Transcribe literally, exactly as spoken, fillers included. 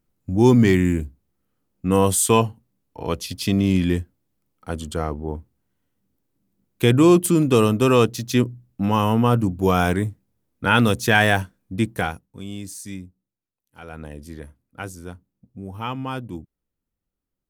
mgbe o meriri n'ọsọ ọchịchị niile. Ajụjụ abụọ. Kedu otu ndọrọndọrọ ọchịchị Muhammadu Buhari na-anọchi anya dịka onye isi ala Naịjirịa? Azịza: Muhammadu